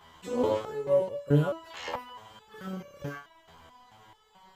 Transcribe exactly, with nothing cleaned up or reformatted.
Oh, I will open up.